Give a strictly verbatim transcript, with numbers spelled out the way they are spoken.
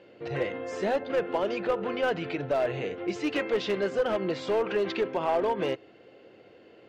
है। सेहत में पानी का बुनियादी किरदार है। इसी के पेश नजर हमने सोल्ट रेंज के पहाड़ों में